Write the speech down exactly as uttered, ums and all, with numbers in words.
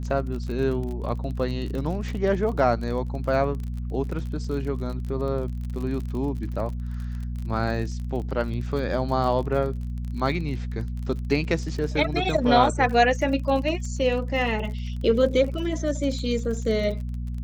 sabe? Eu, eu acompanhei, eu não cheguei a jogar, né? Eu acompanhava outras pessoas jogando pela, pelo YouTube e tal. Mas, pô, pra mim foi, é uma obra magnífica. Tu tem que assistir a É segunda mesmo? Nossa, temporada. agora você me convenceu, cara. Eu vou ter que começar a assistir essa série.